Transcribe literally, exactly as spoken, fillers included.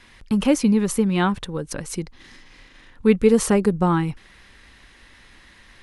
In case you never see me afterwards, I said, we'd better say goodbye.